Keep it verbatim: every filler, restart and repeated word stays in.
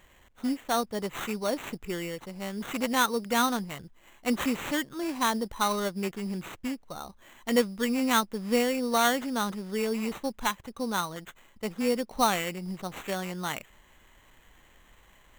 He felt that if she was superior to him, she did not look down on him, and she certainly had the power of making him speak well, and of bringing out the very large amount of real useful practical knowledge that he had acquired in his Australian life.